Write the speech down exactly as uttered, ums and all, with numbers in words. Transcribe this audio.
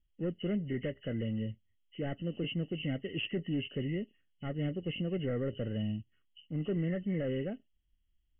वो तुरंत डिटेक्ट कर लेंगे कि आपने कुछ ना कुछ यहाँ पे स्क्रिप्ट यूज करी है, आप यहाँ पे कुछ ना कुछ गड़बड़ कर रहे हैं। उनको मिनट नहीं लगेगा